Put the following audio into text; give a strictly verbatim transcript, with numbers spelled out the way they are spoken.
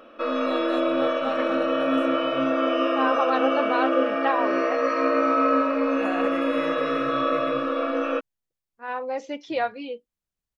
हाँ, हमारा तो बात उल्टा हो गया। हाँ, मैं सीखी अभी।